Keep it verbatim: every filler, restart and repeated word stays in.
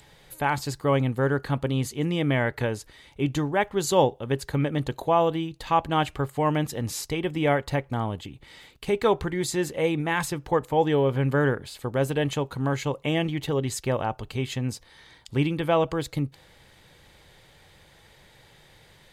fastest growing inverter companies in the Americas, a direct result of its commitment to quality, top-notch performance, and state-of-the-art technology. Kaco produces a massive portfolio of inverters for residential, commercial, and utility-scale applications. Leading developers can